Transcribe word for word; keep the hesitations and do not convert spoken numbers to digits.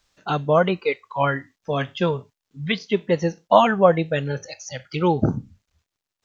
A body kit called Fortune, which replaces all body panels except the roof.